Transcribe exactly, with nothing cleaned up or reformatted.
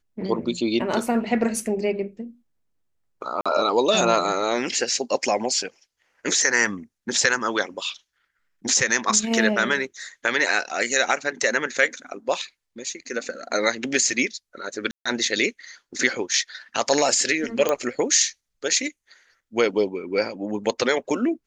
مم. غربتي انا جدا. اصلا بحب اروح اسكندريه جدا. انا والله انا اه. انا نفسي أصد اطلع مصيف. نفسي انام نفسي انام قوي على البحر. نفسي انام اصحى كده ياه. فاهماني. فاهماني أ- أ- كده عارفه انت انام الفجر على البحر ماشي كده ف... انا هجيب لي السرير. انا هعتبر عندي شاليه وفي حوش. هطلع السرير مم. بره في الحوش ماشي و- و- و- و- والبطانيه كله